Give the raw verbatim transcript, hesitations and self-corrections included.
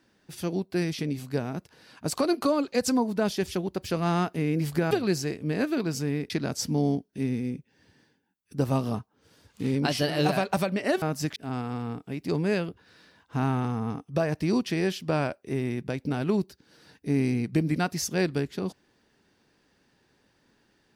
אפשרות שנפגעת. אז קודם כל, עצם העובדה שאפשרות הפשרה נפגעת, מעבר לזה, מעבר לזה שלעצמו דבר רע. אבל, אבל מעבר לזה, הייתי אומר, הבעייתיות שיש בהתנהלות במדינת ישראל בהקשר